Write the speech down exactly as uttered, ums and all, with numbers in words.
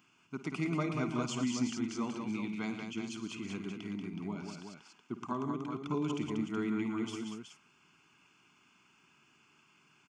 that the king might have less reason to exult in the advantages which he had obtained in the west, the Parliament opposed to him very numerous